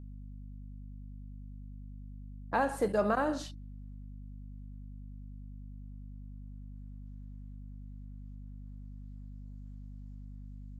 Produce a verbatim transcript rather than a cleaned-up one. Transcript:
Ah, c'est dommage.